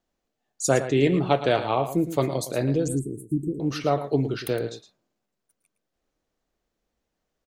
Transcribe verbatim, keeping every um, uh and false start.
Seitdem hat der Hafen von Ostende sich auf Güterumschlag umgestellt.